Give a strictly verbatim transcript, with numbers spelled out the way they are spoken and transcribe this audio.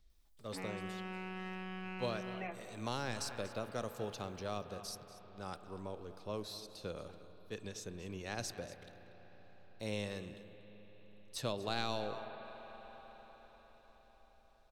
those things. But in my aspect, I've got a full-time job that's not remotely close to fitness in any aspect. And to allow